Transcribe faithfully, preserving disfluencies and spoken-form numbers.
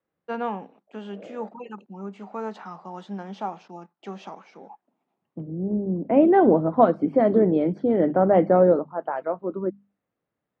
在那种就是聚会的朋友聚会的场合，我是能少说就少说。嗯，哎，那我很好奇，现在就是年轻人当代交友的话，打招呼都会